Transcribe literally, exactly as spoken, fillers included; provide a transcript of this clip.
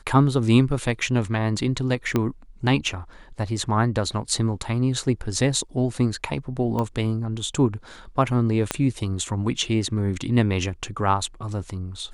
comes of the imperfection of man's intellectual nature, that his mind does not simultaneously possess all things capable of being understood, but only a few things from which he is moved in a measure to grasp other things.